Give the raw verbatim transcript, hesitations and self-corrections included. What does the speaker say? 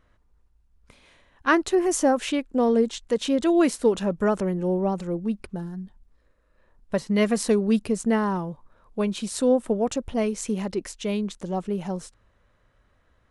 And to herself she acknowledged that she had always thought her brother-in-law rather a weak man, but never so weak as now, when she saw for what a place he had exchanged the lovely Helstonleigh.